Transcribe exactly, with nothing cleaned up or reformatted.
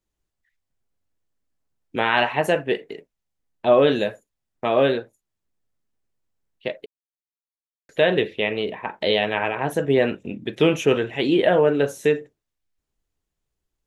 ما على حسب. اقول لك هقول لك يختلف يعني ح- يعني على حسب هي بتنشر الحقيقة ولا الست.